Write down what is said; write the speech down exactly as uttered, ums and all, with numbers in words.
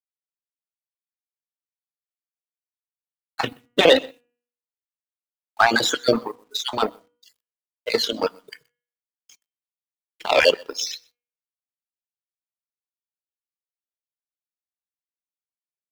对 minus uno suma es un buen número. A ver, pues.